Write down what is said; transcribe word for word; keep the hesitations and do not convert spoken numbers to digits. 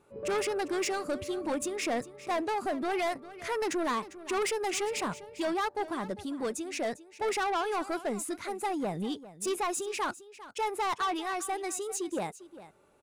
周深的歌声和拼搏精神感动很多人，看得出来，周深的身上有压不垮的拼搏精神，不少网友和粉丝看在眼里，记在心上，站在二零二三的新起点。